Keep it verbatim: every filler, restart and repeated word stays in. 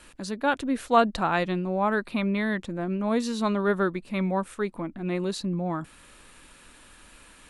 As it got to be flood tide and the water came nearer to them, noises on the river became more frequent, and they listened more.